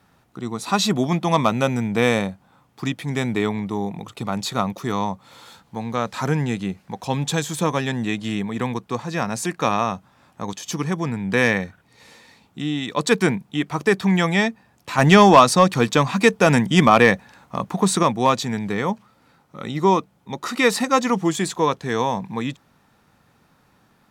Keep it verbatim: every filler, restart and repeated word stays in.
그리고 사십오 분 동안 만났는데 브리핑된 내용도 뭐 그렇게 많지가 않고요. 뭔가 다른 얘기, 뭐 검찰 수사 관련 얘기 뭐 이런 것도 하지 않았을까라고 추측을 해보는데 이 어쨌든 이 박 대통령의 다녀와서 결정하겠다는 이 말에 어, 포커스가 모아지는데요. 어, 이거 뭐 크게 세 가지로 볼 수 있을 것 같아요. 뭐 이